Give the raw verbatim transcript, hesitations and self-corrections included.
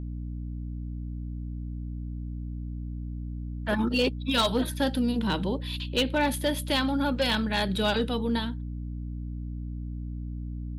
তাহলে কি অবস্থা তুমি ভাবো। এরপর আস্তে আস্তে এমন হবে আমরা জল পাবো না।